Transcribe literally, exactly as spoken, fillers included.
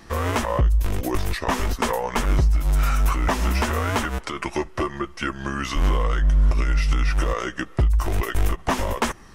Wurst ist ja auch nicht richtig geil, gibt es Rüppe mit Gemüseteig. Richtig geil, gibt es korrekte Braten.